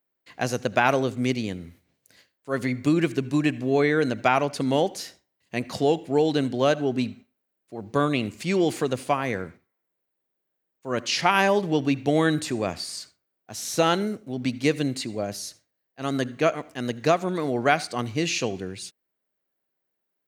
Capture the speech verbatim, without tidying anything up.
as at the battle of Midian. For every boot of the booted warrior in the battle tumult and cloak rolled in blood will be for burning, fuel for the fire. For a child will be born to us, a son will be given to us, and on the go- and the government will rest on his shoulders.